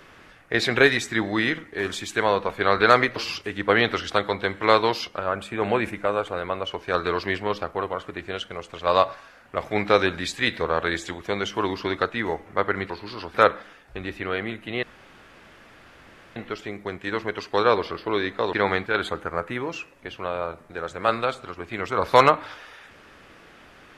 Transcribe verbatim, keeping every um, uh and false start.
es en redistribuir el sistema dotacional del ámbito. Los equipamientos que están contemplados han sido modificadas la demanda social de los mismos de acuerdo con las peticiones que nos traslada la Junta del Distrito. La redistribución de suelo de uso educativo va a permitir los usos social en diecinueve mil quinientos cincuenta y dos metros cuadrados el suelo dedicado a aumentar alternativos, que es una de las demandas de los vecinos de la zona.